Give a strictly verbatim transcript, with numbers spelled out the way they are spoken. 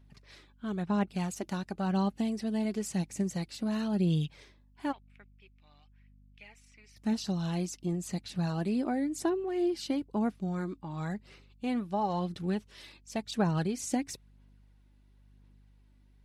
on my podcast, I talk about all things related to sex and sexuality. Help for people, guests who specialize in sexuality or in some way, shape, or form are involved with sexuality, sex